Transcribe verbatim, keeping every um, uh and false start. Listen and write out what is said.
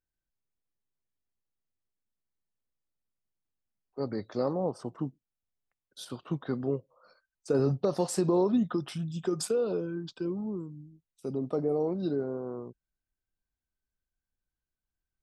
Ouais, ben clairement, surtout, surtout que bon, ça donne pas forcément envie. Quand tu le dis comme ça, euh, je t'avoue, euh, ça donne pas galant envie. Là.